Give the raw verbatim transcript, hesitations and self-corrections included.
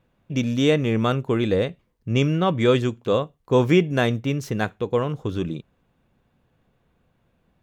দিল্লীয়ে নিৰ্মাণ কৰিলে নিম্ন ব্যয়যুক্ত কভিড নাইনটিন চিনাক্তকৰণ সঁজুলি